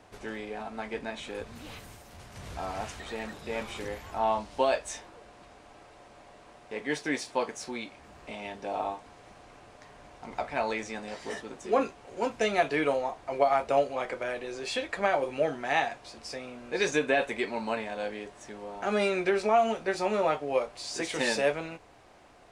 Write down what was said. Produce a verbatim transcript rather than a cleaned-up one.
Three, I'm not getting that shit. Uh, that's for damn, damn sure. Um, but yeah, Gears three is fucking sweet, and uh, I'm, I'm kind of lazy on the uploads with it too. One one thing I do don't what I don't like about it is it should have come out with more maps. It seems they just did that to get more money out of you. To uh, I mean, there's only there's only like what six or ten. seven.